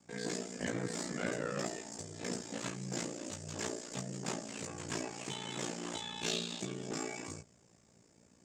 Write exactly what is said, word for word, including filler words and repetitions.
and a snare.